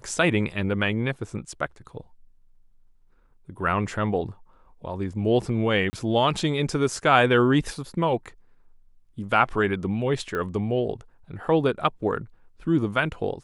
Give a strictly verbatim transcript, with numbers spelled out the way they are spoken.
exciting and a magnificent spectacle. The ground trembled, while these molten waves, launching into the sky their wreaths of smoke, evaporated the moisture of the mold and hurled it upward through the vent holes